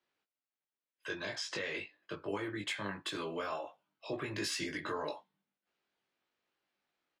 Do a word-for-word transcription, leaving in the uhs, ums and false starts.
The next day, the boy returned to the well, hoping to see the girl.